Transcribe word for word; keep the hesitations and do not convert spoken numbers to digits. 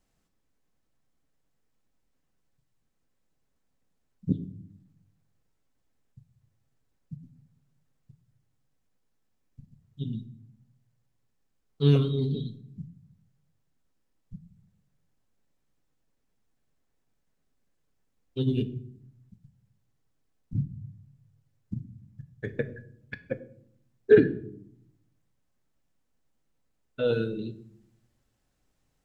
อืมอืมอืมอืมอืมเออ